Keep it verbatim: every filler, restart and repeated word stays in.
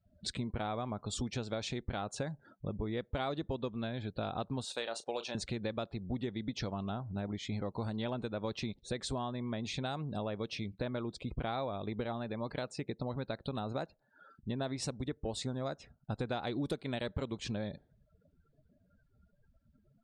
ľudským právam ako súčasť vašej práce, lebo je pravdepodobné, že tá atmosféra spoločenskej debaty bude vybičovaná v najbližších rokoch a nielen teda voči sexuálnym menšinám, ale aj voči téme ľudských práv a liberálnej demokracie, keď to môžeme takto nazvať. Nenávisť sa bude posilňovať a teda aj útoky na reprodukčné